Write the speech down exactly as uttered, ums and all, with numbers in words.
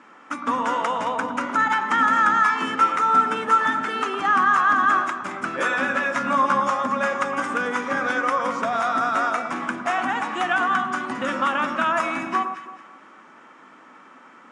Maracaibo con idolatría. Eres noble, dulce y generosa. Eres grande, Maracaibo.